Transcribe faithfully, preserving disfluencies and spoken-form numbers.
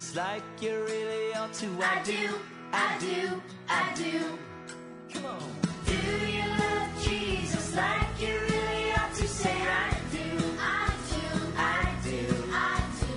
It's like you really ought to. I, I do, I do, I do. Come on. Do you love Jesus like you really ought to? Say I do, I do, I do, I do.